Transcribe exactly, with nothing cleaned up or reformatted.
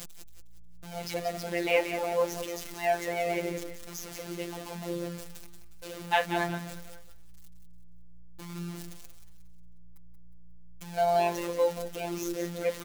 Muchachos rebeldes que esfuerzan no se sienten como Batman. No es como que